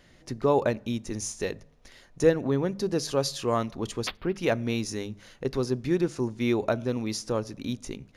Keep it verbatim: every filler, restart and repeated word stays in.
to go and eat instead. Then we went to this restaurant, which was pretty amazing. It was a beautiful view, and then we started eating.